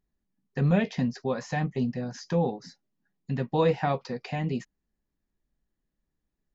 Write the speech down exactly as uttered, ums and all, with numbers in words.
The merchants were assembling their stores, and the boy helped Candy.